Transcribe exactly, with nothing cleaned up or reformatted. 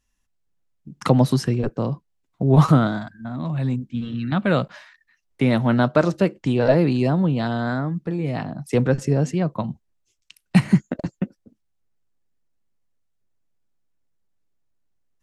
¿Cómo sucedió todo? Wow, Valentina, pero tienes una perspectiva de vida muy amplia. ¿Siempre ha sido así o cómo?